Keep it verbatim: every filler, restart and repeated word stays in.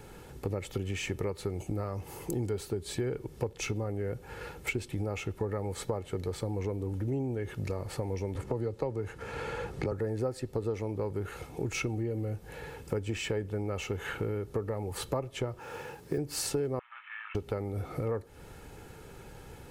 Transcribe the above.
ponad czterdzieści procent na inwestycje, podtrzymanie wszystkich naszych programów wsparcia dla samorządów gminnych, dla samorządów powiatowych, dla organizacji pozarządowych. Utrzymujemy dwadzieścia jeden naszych programów wsparcia, więc mam nadzieję, że ten rok